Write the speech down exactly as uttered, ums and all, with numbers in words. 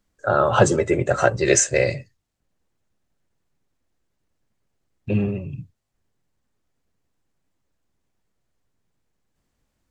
あの、初めて見た感じですね。うん。